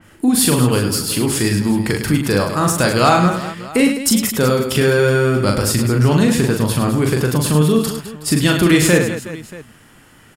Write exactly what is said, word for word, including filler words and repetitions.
ou sur nos réseaux sociaux, Facebook, Twitter, Instagram et TikTok. Euh, bah, passez une bonne journée, faites attention à vous et faites attention aux autres. C'est bientôt les fêtes.